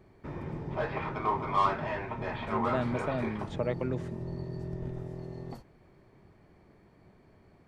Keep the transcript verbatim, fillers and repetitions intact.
عندنا مثلا الشرعي كله في